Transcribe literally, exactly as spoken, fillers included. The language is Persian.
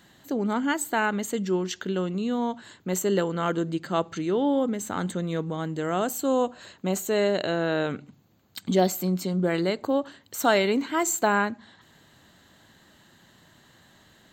اونها هستن مثل جورج کلونی و مثل لئوناردو دیکاپریو، مثل آنتونیو باندراس و مثل جاستین تیمبرلیک و سایرین هستن.